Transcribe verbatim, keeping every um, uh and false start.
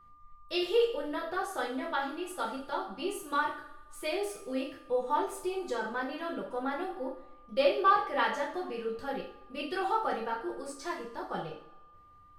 ଏହି ଉନ୍ନତ ସୈନ୍ୟବାହିନୀ ସହିତ ବିସ୍ମାର୍କ୍, ସେଲ୍‌ସ୍ୱିଗ୍ ଓ ହଲଷ୍ଟିନ୍ ଜର୍ମାନୀର ଲୋକମାନଙ୍କୁ ଡେନମାର୍କ ରାଜାଙ୍କ ବିରୁଦ୍ଧରେ ବିଦ୍ରୋହ କରିବାକୁ ଉତ୍ସାହିତ କଲେ ।